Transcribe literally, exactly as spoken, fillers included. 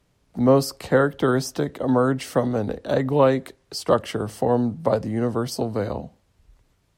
The most characteristic emerge from an egg-like structure formed by the universal veil.